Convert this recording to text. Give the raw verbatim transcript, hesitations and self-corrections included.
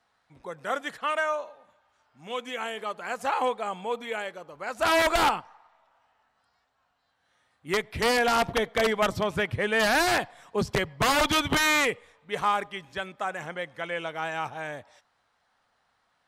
हमको डर दिखा रहे हो, मोदी आएगा तो ऐसा होगा, मोदी आएगा तो वैसा होगा। ये खेल आपके कई वर्षों से खेले हैं, उसके बावजूद भी बिहार की जनता ने हमें गले लगाया है।